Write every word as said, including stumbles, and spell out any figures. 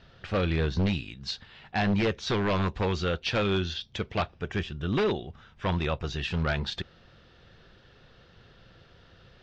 portfolio's needs, and yet Cyril Ramaphosa chose to pluck Patricia de Lille from the opposition ranks to